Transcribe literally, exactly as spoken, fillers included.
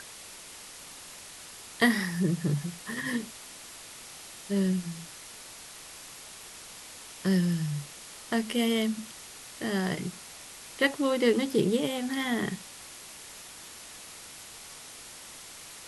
Ừ. Ừ. Ok em. Rồi, rất vui được nói chuyện với em ha.